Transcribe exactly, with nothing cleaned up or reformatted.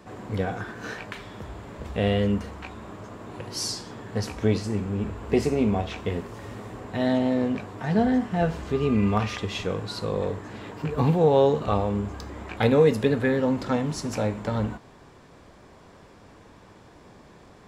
Yeah, and yes, that's basically basically much it. And I don't have really much to show, so overall, um, I know it's been a very long time since I've done